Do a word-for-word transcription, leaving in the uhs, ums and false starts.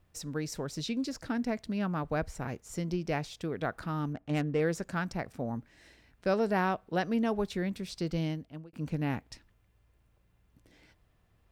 some resources, you can just contact me on my website, cindy dash stewart dot com, and there's a contact form. Fill it out. Let me know what you're interested in, and we can connect.